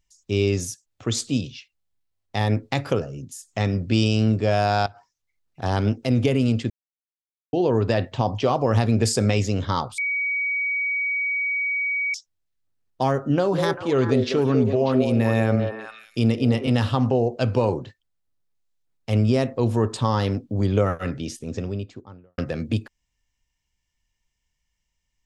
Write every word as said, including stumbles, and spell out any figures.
is prestige and accolades and being uh, um, and getting into school or that top job or having this amazing house. Are no happier than children born in a, in a, in a, in a humble abode. And yet over time, we learn these things and we need to unlearn them because